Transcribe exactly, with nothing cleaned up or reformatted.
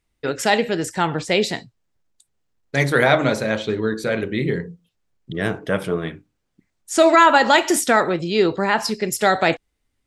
Excited for this conversation. Thanks for having us, Ashley. We're excited to be here. Yeah, definitely. So Rob, I'd like to start with you. Perhaps you can start by